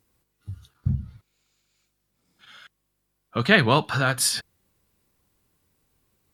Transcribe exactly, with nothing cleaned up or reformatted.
Okay, well, that's